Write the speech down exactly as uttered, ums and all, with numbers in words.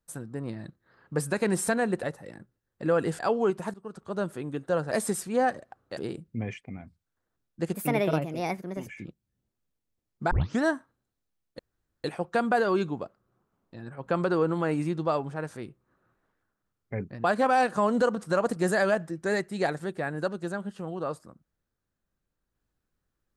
احسن الدنيا يعني. بس ده كان السنه اللي بتاعتها يعني، اللي هو الاف اول اتحاد كره القدم في انجلترا تاسس فيها ايه. ماشي تمام. ده كانت في السنه انجلترا دي كان هي ماشي. ألف وثمانمائة وستين. بعد كده الحكام بداوا يجوا بقى، يعني الحكام بداوا ان هم يزيدوا بقى ومش عارف ايه. حلو. يعني بعد كده بقى قوانين ضربه ضربات الجزاء بجد ابتدت تيجي على فكره، يعني ضربه الجزاء ما كانتش موجوده اصلا.